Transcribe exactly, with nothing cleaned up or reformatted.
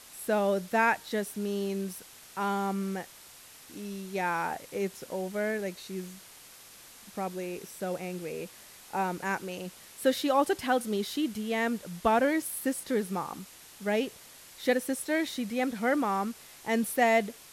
So that just means, um, yeah, it's over. Like, she's probably so angry um, at me. So she also tells me she D M'd Butter's sister's mom, right? She had a sister. She D M'd her mom and said,